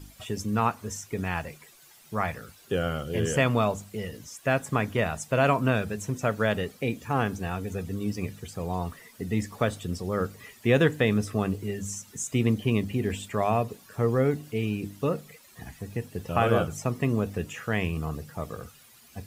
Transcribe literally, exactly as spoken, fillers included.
is not the schematic writer. Yeah, yeah and yeah. Sam Wells is. That's my guess, but I don't know. But since I've read it eight times now, because I've been using it for so long, these questions lurk. The other famous one is Stephen King and Peter Straub co-wrote a book. I forget the title oh, yeah. of it. Something with a train on the cover. I